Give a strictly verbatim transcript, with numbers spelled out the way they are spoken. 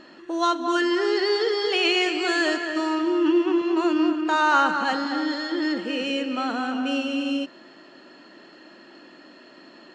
वबुल्लिगतुम मुंताहल हिममी